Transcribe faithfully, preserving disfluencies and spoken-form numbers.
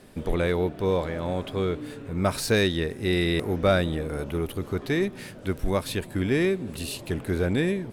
Pour l'aéroport et entre Marseille et Aubagne de l'autre côté, de pouvoir circuler d'ici quelques années.